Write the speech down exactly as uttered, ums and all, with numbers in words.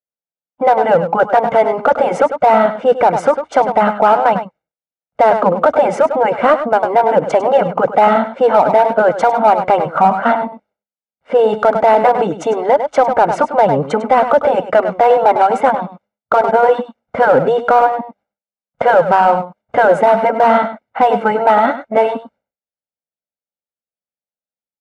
Năng lượng của tăng thân có thể giúp ta khi cảm xúc trong ta quá mạnh. Ta cũng có thể giúp người khác bằng năng lượng chánh niệm của ta khi họ đang ở trong hoàn cảnh khó khăn. Khi con ta đang bị chìm lấp trong cảm xúc mạnh, chúng ta có thể cầm tay mà nói rằng, con ơi, thở đi con. Thở vào, thở ra với ba, hay với má, đây.